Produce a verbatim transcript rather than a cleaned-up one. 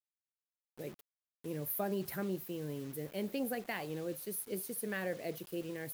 like, you know, funny tummy feelings and, and things like that. You know, it's just, it's just a matter of educating ourselves